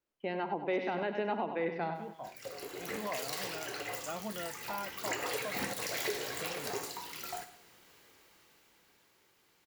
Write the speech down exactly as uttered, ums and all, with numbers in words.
天哪，好悲伤，那真的好悲伤。修好，修好，然后呢，然后呢，他靠靠前面的。